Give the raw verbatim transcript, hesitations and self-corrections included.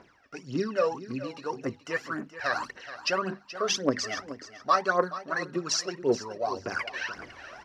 But you know you need to go a different path. Gentlemen, personal example. My daughter wanted to do a sleepover a while back.